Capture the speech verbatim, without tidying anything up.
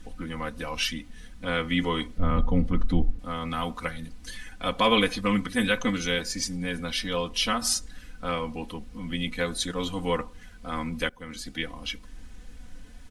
ovplyvňovať ďalší vývoj konfliktu na Ukrajine. Pavel, ja ti veľmi pekne ďakujem, že si si dnes našiel čas. Bol to vynikajúci rozhovor. Ďakujem, že si prijal naše.